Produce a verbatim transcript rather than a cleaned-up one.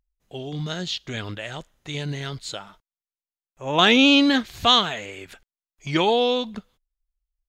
almost drowned out the announcer. Lane five, Jorg